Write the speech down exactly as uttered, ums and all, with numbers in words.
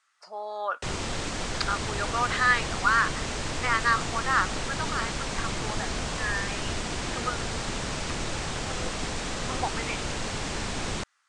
โทษเอากูยกโทษให้แต่ว่าในอนาคตอ่ะกูไม่ต้องการให้มึงทำตัวแบบนี้ไงคือมึงมึงบอกไม่ได้